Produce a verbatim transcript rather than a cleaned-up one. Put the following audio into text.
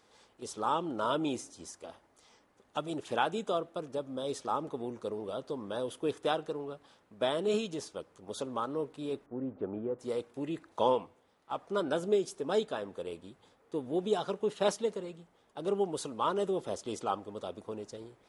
इस्लाम नाम ही इस चीज़ का है। अब इनफरादी तौर पर जब मैं इस्लाम कबूल करूँगा तो मैं उसको इख्तियार करूँगा। बैने ही जिस वक्त मुसलमानों की एक पूरी जमीयत या एक पूरी कौम अपना नज़्म इज्तिमाई कायम करेगी तो वो भी आखिर कोई फ़ैसले करेगी। अगर वो मुसलमान है तो वो फ़ैसले इस्लाम के मुताबिक होने चाहिए।